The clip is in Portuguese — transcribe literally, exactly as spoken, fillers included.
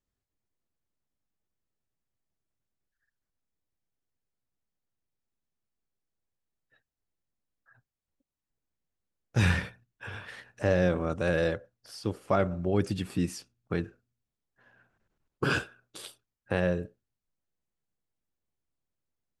É, mano, é. Surfar é muito difícil. Coisa. É,